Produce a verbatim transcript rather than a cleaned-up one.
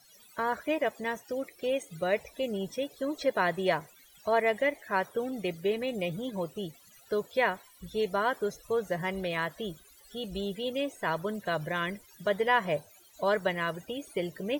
आखिर अपना suitcase birth के नीचे क्यों छिपा दिया, और अगर खातून डिब्बे में नहीं होती तो क्या ये बात उसको ज़हन में आती कि बीवी ने साबुन का ब्रांड बदला है और बनावटी सिल्क में